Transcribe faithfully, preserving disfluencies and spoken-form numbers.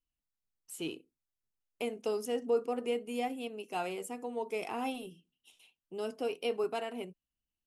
Sí. Entonces voy por diez días y en mi cabeza como que, ay, no estoy, eh, voy para Argentina.